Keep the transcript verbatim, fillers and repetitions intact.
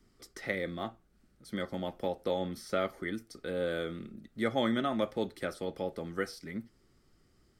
tema som jag kommer att prata om särskilt. Jag har ju min andra podcast för att prata om wrestling.